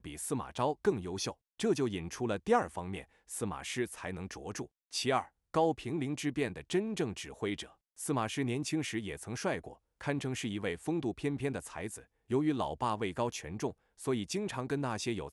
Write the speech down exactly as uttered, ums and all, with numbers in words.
比司马昭更优秀，这就引出了第二方面司马师才能卓著。其二，高平陵之变的真正指挥者。司马师年轻时也曾帅过，堪称是一位风度翩翩的才子。由于老爸位高权重，所以经常跟那些有